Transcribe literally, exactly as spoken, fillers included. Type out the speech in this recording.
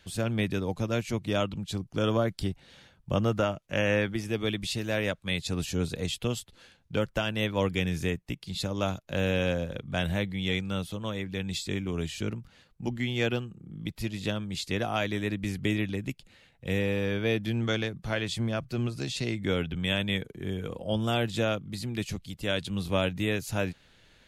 Sosyal medyada o kadar çok yardımcılıkları var ki bana da e, biz de böyle bir şeyler yapmaya çalışıyoruz eş dost. Dört tane ev organize ettik. İnşallah e, ben her gün yayından sonra o evlerin işleriyle uğraşıyorum. Bugün yarın bitireceğim işleri, aileleri biz belirledik. E, ve dün böyle paylaşım yaptığımızda şey gördüm. Yani e, onlarca bizim de çok ihtiyacımız var diye sadece